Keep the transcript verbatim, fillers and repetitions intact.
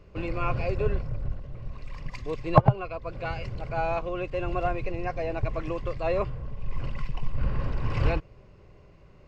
Huli mga ka-idol. Buti na lang nakapagkain, nakahuli tayo ng marami kanina kaya nakapagluto tayo.